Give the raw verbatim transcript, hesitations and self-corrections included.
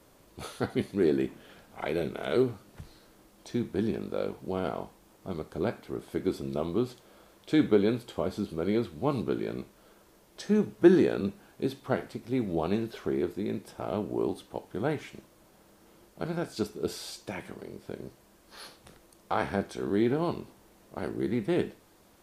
I mean, really, I don't know. Two billion, though. Wow. I'm a collector of figures and numbers. Two billion's twice as many as one billion. Two billion is practically one in three of the entire world's population. I mean, that's just a staggering thing. I had to read on. I really did.